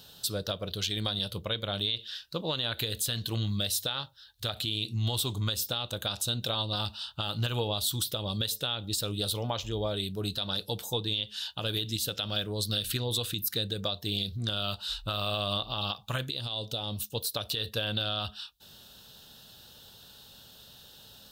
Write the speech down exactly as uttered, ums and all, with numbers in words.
sveta, pretože Rimania to prebrali. To bolo nejaké centrum mesta, taký mozog mesta, taká centrálna nervová sústava mesta, kde sa ľudia zhromažďovali, boli tam aj obchody, ale viedli sa tam aj rôzne filozofické debaty a prebiehal tam v podstate ten